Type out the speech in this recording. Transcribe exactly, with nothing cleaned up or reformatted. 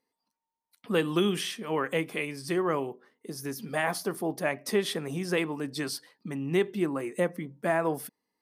Lelouch, or A K A Zero, is this masterful tactician. He's able to just manipulate every battlefield